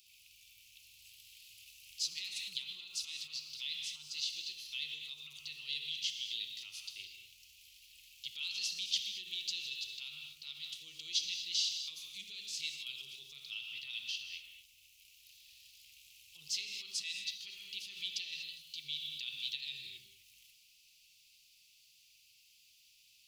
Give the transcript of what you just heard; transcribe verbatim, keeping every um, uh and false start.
Zum ersten Januar zweitausenddreiundzwanzig wird in Freiburg auch noch der neue Mietspiegel in Kraft treten. Die Basis-Mietspiegelmiete wird dann damit wohl durchschnittlich auf über zehn Euro pro Quadratmeter ansteigen. Um zehn Prozent könnten die VermieterInnen die Mieten dann wieder erhöhen.